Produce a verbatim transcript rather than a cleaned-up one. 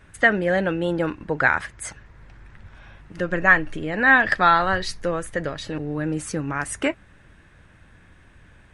Sa Milenom Minjom Bogavac. Dobar dan, Tijana. Hvala što ste došli u emisiju Maske.